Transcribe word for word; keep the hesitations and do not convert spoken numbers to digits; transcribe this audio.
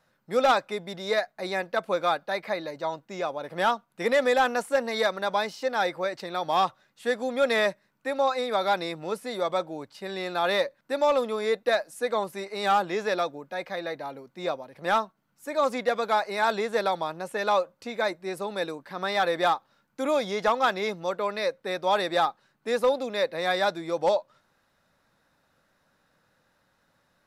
Mula K B D A ayan tapwega taikai lai jang tia wa de khmya digane mela twenty-twoရက်မနက်ပိုင်းeightနာရီခွဲအချိန်လောက်မှာရွှေကူမြို့နယ်တင်မောအင်းရွာကနေမိုးစစ်ရွာဘက်ကိုချင်းလင်းလာတဲ့တင်မောလုံခြုံရေးတပ်စစ်ကောင်စီအင်အားfortyလောက်ကိုတိုက်ခိုက်လိုက်တာလို့သိရပါတယ်ခင်ဗျာစစ်ကောင်စီတပ်ဘက်ကအင်အားfortyလောက်မှာtwentyလောက်ထိခိုက်သေဆုံးမယ်လို့ခန့်မှန်းရတယ်ဗျသူတို့ရေချောင်းကနေမော်တော်နဲ့တည်သွားတယ်ဗျသေဆုံးသူနဲ့ဒဏ်ရာရသူရောပေါ့